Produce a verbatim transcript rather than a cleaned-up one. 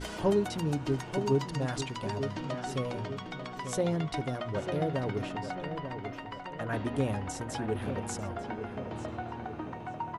Holy to me did the good master gather, saying, Say unto them whate'er thou wishest. And I began, since he would have it so.